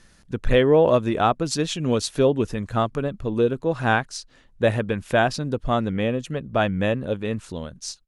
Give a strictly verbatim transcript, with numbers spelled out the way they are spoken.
The payroll of the opposition was filled with incompetent political hacks that had been fastened upon the management by men of influence.